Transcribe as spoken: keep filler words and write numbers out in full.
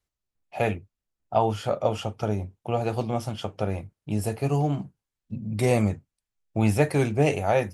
حلو. او ش... او شابترين، كل واحد ياخد له مثلا شابترين يذاكرهم جامد، ويذاكر الباقي عادي.